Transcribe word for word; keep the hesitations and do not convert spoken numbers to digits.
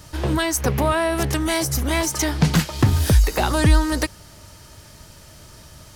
Мы с тобой в этом месте вместе. Ты говорил мне так.